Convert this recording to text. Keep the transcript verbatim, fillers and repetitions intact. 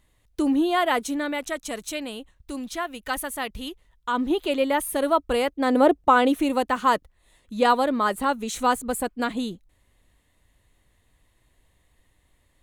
तुम्ही या राजीनाम्याच्या चर्चेने तुमच्या विकासासाठी आम्ही केलेल्या सर्व प्रयत्नांवर पाणी फिरवत आहात यावर माझा विश्वास बसत नाही.